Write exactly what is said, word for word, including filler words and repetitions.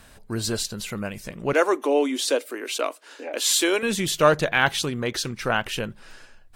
resistance from anything. Whatever goal you set for yourself, yeah. as soon as you start to actually make some traction,